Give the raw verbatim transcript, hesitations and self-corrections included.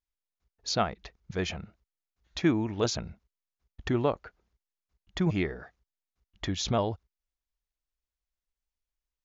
Sight, vision. To listen. To look. To hear. To smell.